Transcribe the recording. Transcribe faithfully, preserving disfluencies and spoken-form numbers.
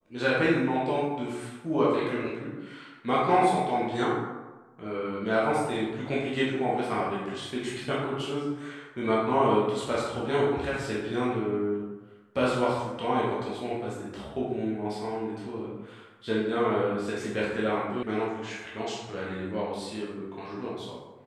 J'avais pas une entente de fou avec eux non plus. Maintenant, on s'entend bien, euh, mais avant, c'était plus compliqué. Du coup, en vrai, ça m'avait plus fait du bien qu'autre chose. Mais maintenant, euh, tout se passe trop bien. Au contraire, c'est bien de pas se voir tout le temps. Et quand on se voit, on passe des trop bons moments ensemble et tout. euh. J'aime bien euh, cette liberté-là un peu. Maintenant, vu que je suis freelance, je peux aller les voir aussi euh, quand je veux en soi.